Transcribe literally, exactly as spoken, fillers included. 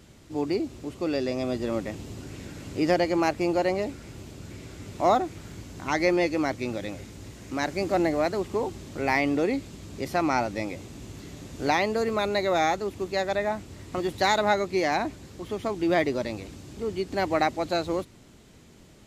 Body उसको ले लेंगे मेजरमेंट। इधर एक मार्किंग करेंगे और आगे में एक मार्किंग करेंगे। मार्किंग करने के बाद उसको लाइन डोरी ऐसा मार देंगे। लाइन डोरी मारने के बाद उसको क्या करेगा, हम जो चार भागों किया उसको सब डिवाइड करेंगे, जो जितना पड़ा पचास हो